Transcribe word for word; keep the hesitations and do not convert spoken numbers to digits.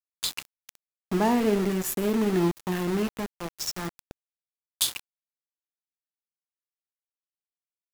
Mbali ndio sehemu inayofahamika kwa usafi.